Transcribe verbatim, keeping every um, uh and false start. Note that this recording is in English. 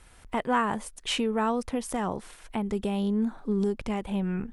At last she roused herself and again looked at him.